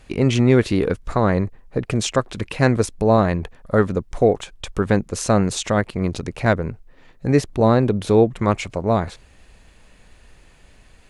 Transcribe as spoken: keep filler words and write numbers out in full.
The ingenuity of Pine had constructed a canvas blind over the port to prevent the sun striking into the cabin, and this blind absorbed much of the light.